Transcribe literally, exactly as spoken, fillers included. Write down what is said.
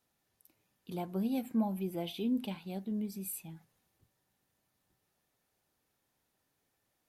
Il a brièvement envisagé une carrière de musicien.